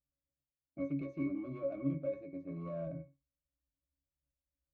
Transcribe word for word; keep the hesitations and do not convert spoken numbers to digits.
Así que sí, yo- a mí me parece que sería